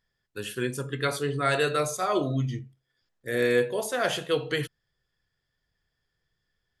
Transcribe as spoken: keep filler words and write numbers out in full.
das diferentes aplicações na área da saúde. É, qual você acha que é o perfil